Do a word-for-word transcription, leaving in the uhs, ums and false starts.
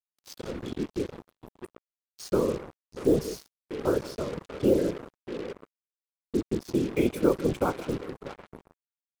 So you do. So this parcel here, you can see atrial contraction.